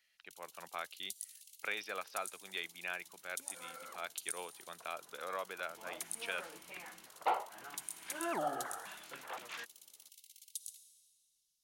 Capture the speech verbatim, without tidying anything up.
che portano pacchi presi all'assalto, quindi ai binari coperti di, di pacchi rotti e quant'altro, robe da, da c'è da tutti.